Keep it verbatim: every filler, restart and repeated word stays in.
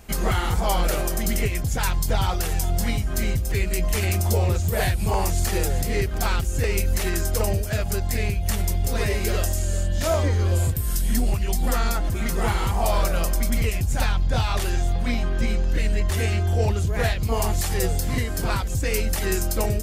Grind harder, we getting top dollars. We deep in the game, call us rap monsters. Hip-hop saviors, don't ever think you can play us. Yeah. You on your grind, we grind harder. We getting top dollars. We deep in the game, call us rap monsters. Hip-hop saviors, don't